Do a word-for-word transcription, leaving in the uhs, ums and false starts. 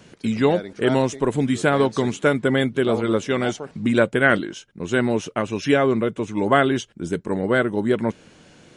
y yo hemos profundizado constantemente las relaciones bilaterales. Nos hemos asociado en retos globales, desde promover gobiernos